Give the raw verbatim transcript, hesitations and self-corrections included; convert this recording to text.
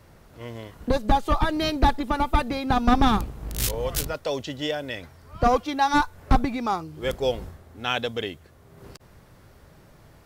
Dus dat zo aneng dat die vanaf a day na mama. Oh, het is dat touwtje aneng. Touwtje na nga abigimang. We komen na de break.